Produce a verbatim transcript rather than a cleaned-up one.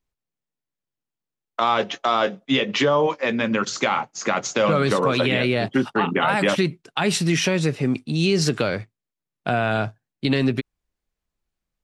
Uh, uh, yeah, Joe, and then there's Scott, Scott Stone. Joe Joe Scott, yeah, yeah. yeah. I, guys, I actually, yeah. I used to do shows with him years ago. Uh, you know, in the